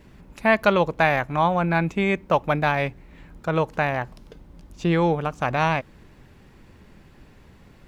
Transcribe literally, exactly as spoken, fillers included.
แค่กระโหลกแตกเนาะวันนั้นที่ตกบันไดกระโหลกแตกชิวรักษาได้